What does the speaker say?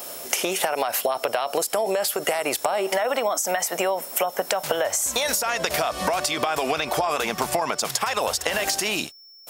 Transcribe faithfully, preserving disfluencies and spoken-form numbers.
teeth out of my Flopadopolis. Don't mess with Daddy's bite. Nobody wants to mess with your Flopadopolis. Inside the Cup, brought to you by the winning quality and performance of Titleist N X T.